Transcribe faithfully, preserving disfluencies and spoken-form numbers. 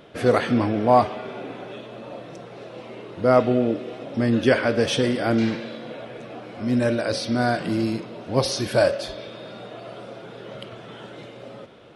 رحمه الله. باب من جحد شيئا من الأسماء والصفات.